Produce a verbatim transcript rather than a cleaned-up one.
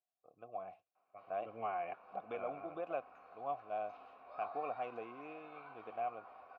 nước ngoài. Đấy. Nước ngoài à? Đặc biệt là ông cũng biết là đúng không? Là Hàn Quốc là hay lấy người Việt Nam là